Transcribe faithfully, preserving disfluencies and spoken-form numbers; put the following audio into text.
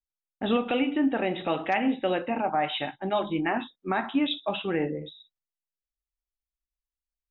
Es localitza en terrenys calcaris de la terra baixa, en alzinars, màquies o suredes.